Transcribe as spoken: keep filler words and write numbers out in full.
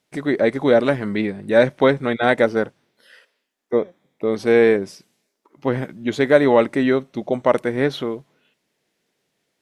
que cui- hay que cuidarlas en vida. Ya después no hay nada que hacer. To- Entonces, pues yo sé que al igual que yo, tú compartes eso.